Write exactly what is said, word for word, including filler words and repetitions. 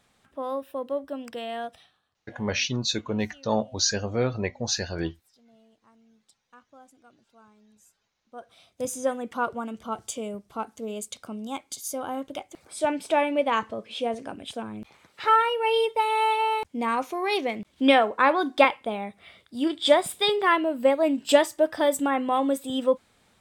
Chaque machine se connectant au serveur n'est conservée. But this is only part one and part two. Part three is to come yet, so I hope I get through. So I'm starting with Apple because she hasn't got much line. Hi, Raven! Now for Raven. No, I will get there. You just think I'm a villain just because my mom was the evil.